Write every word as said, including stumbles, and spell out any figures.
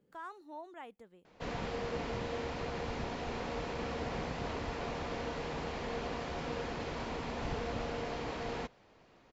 Come home right away.